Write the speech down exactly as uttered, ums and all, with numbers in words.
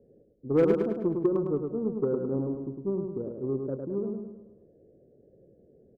Realiza funciones de ciencia y beneficencia educativa